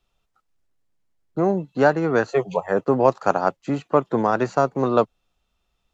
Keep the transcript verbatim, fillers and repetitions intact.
क्यों यार, ये वैसे हुआ है तो बहुत खराब चीज, पर तुम्हारे साथ मतलब